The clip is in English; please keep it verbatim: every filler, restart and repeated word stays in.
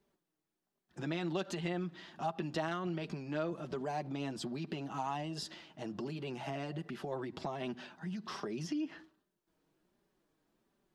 The man looked at him up and down, making note of the rag man's weeping eyes and bleeding head before replying, "Are you crazy?"